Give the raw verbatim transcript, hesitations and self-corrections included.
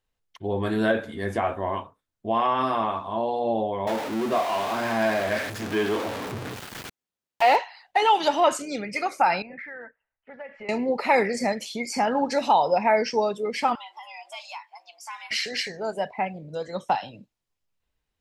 我们就在底下假装哇哦，然后鼓蹈，哎，就这种。哎哎，那我比较好奇，你们这个反应是就是在节目开始之前提前录制好的，还是说就是上面台的人在演着，你们下面实时的在拍你们的这个反应？